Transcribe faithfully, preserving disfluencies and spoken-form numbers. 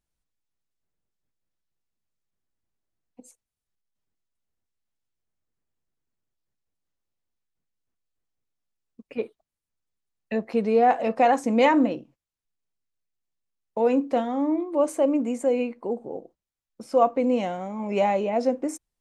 Que- Eu queria, eu quero assim, meia meia. Ou então você me diz aí o- o- sua opinião e aí a gente discute.